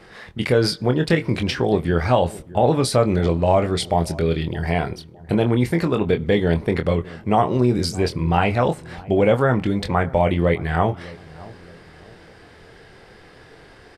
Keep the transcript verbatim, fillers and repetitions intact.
Because when you're taking control of your health, all of a sudden there's a lot of responsibility in your hands. And then when you think a little bit bigger and think about, not only is this my health, but whatever I'm doing to my body right now,